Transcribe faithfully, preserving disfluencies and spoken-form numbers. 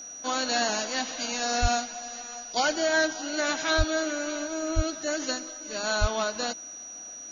ولا يحيى قد أفلح من تزكى وذكر